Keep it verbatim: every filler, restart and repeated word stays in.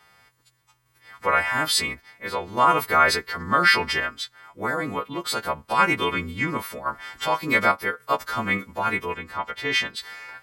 What I have seen is a lot of guys at commercial gyms wearing what looks like a bodybuilding uniform, talking about their upcoming bodybuilding competitions.